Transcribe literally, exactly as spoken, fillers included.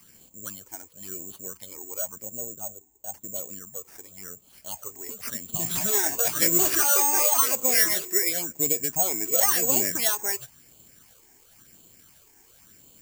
when you kind of knew it was working or whatever, but I've never gotten to ask you about it when you're both sitting here awkwardly at the same time. It was so awkward. It was pretty awkward at the time as well, yeah, it was it? pretty awkward.